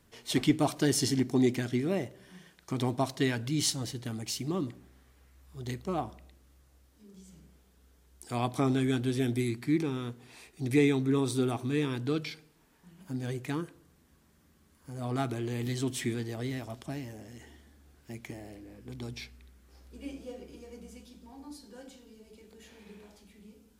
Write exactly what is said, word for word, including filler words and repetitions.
Ceux qui partaient, c'est les premiers qui arrivaient. Quand on partait à dix, c'était un maximum au départ. Alors après, on a eu un deuxième véhicule, un, une vieille ambulance de l'armée, un Dodge américain. Alors là, ben, les, les autres suivaient derrière après, euh, avec euh, le Dodge. Il y, avait, il y avait des équipements dans ce Dodge? Il y avait quelque chose de particulier?